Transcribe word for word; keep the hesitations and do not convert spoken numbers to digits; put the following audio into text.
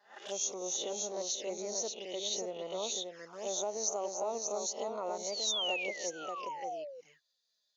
resolucions en expedients de protecció de menors, les dades del qual consten a l'annex d'aquest edicte.